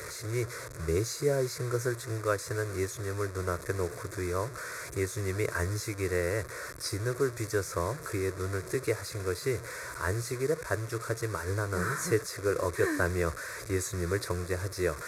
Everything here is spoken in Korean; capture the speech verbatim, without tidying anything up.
자신이 메시아이신 것을 증거하시는 예수님을 눈앞에 놓고도요, 예수님이 안식일에 진흙을 빚어서 그의 눈을 뜨게 하신 것이 안식일에 반죽하지 말라는 세칙을 어겼다며 예수님을 정죄하지요.